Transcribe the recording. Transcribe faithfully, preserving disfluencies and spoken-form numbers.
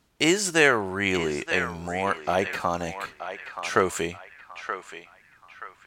Is there really is there a more really iconic, more iconic trophy, trophy